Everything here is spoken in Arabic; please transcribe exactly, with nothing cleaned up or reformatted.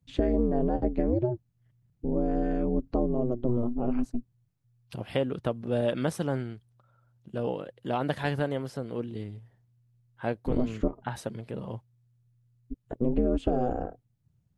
شاي النعناع الجميلة و- والطاولة ولا الضمنة على حسب. طب حلو. طب آه، مثلا لو لو عندك حاجة تانية مثلا قول لي، حاجة تكون مشروع. احسن من كده. اه. نجيب يا باشا